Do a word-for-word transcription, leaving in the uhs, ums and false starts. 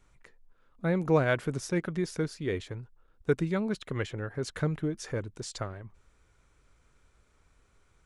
I am glad, for the sake of the association, that the youngest commissioner has come to its head at this time.